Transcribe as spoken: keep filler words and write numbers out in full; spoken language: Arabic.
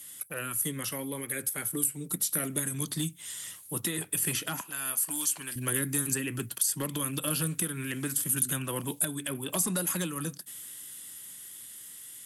آآ في ما شاء الله مجالات فيها فلوس وممكن تشتغل بيها remotely وتقفش أحلى فلوس من المجالات ديًّا زي الembedded بس برضه ما نقدرش ننكر إن الembedded فيه فلوس جامدة برضه أوي، أوي، أصلًا ده الحاجة اللي ولِّدت